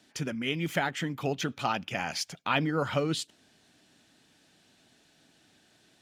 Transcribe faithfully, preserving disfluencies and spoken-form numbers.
to the Manufacturing Culture Podcast. I'm your host,